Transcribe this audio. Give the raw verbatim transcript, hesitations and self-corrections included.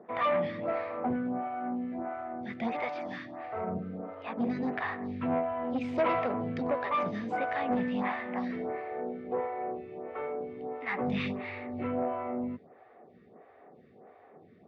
私たちは闇の中、ひっそりとどこか違う世界で出会ったなんて。